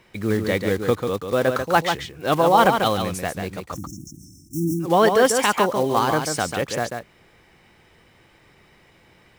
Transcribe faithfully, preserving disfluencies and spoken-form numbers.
regular Degler cookbook, but a collection of a lot of elements that make up. While it does tackle a lot of subjects that